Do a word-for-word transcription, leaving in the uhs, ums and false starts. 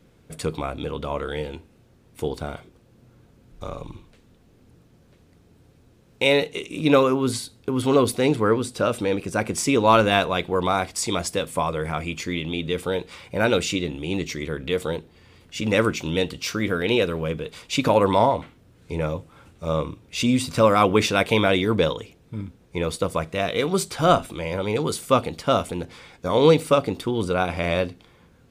I took my middle daughter in full time. Um, and, it, you know, it was it was one of those things where it was tough, man, because I could see a lot of that, like where my, I could see my stepfather, how he treated me different. And I know she didn't mean to treat her different. She never meant to treat her any other way, but she called her mom, you know. Um, she used to tell her, I wish that I came out of your belly. Hmm. You know, stuff like that. It was tough, man. I mean, it was fucking tough. And the, the only fucking tools that I had